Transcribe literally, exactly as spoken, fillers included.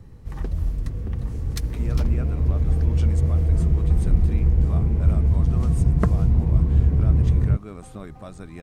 jedan jedan, Mladost Lučani, Spartak Subotica tri dva, Rad Voždovac dva nula, Radnički Kragujevac, Novi Pazar